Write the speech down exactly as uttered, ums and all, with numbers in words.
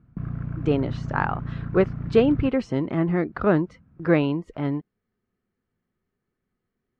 Danish style, with Jane Peterson and her Grønt, grains, and